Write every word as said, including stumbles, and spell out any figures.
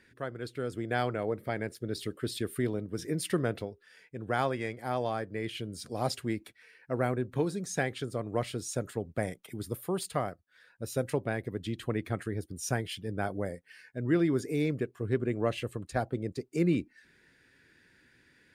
Prime Minister, as we now know, and Finance Minister Chrystia Freeland was instrumental in rallying allied nations last week around imposing sanctions on Russia's central bank. It was the first time a central bank of a G twenty country has been sanctioned in that way, and really was aimed at prohibiting Russia from tapping into any